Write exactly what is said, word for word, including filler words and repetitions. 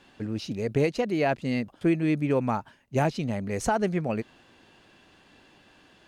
ဘယ်လိုရှိလဲဘယ်အချက်တွေအပြင်ဆွေးနွေးပြီးတော့မှရရှိနိုင်မလဲစသဖြင့်ပေါ့လေ